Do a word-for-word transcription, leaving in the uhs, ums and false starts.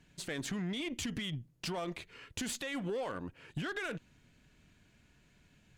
fans who need to be drunk to stay warm. You're gonna